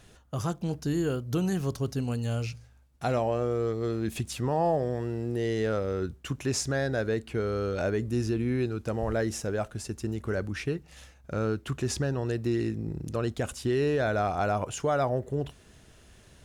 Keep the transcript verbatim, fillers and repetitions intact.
Racontez, euh, donnez votre témoignage. Alors, euh, effectivement, on est euh, toutes les semaines avec, euh, avec des élus, et notamment là, il s'avère que c'était Nicolas Boucher. Euh, toutes les semaines, on est des, dans les quartiers, à la, à la, soit à la rencontre